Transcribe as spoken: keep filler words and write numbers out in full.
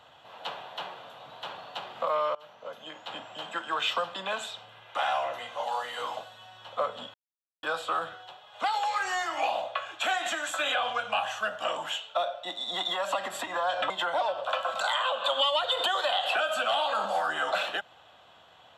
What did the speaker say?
Uh, you, you, your, your shrimpiness? Bow to me, Mario. Uh, yes, sir. Now what do you want? Can't you see I'm with my shrimpos? Uh, y y yes, I can see that. I need your help. Ow! Why'd you do that? That's an honor, Mario.